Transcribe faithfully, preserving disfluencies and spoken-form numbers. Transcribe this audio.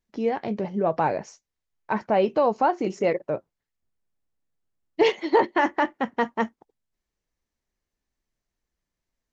líquida, entonces lo apagas. Hasta ahí todo fácil, ¿cierto?